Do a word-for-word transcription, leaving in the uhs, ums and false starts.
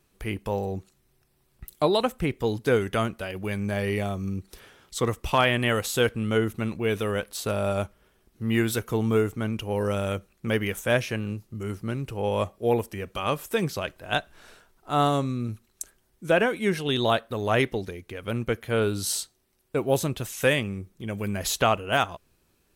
people, a lot of people do, don't they, when they um, sort of pioneer a certain movement, whether it's a musical movement or a, maybe a fashion movement or all of the above, things like that. Um, they don't usually like the label they're given because it wasn't a thing, you know, when they started out.